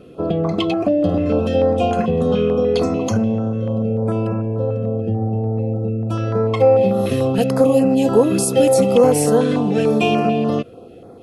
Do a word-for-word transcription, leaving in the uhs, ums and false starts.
Открой мне, Господи, глаза мои,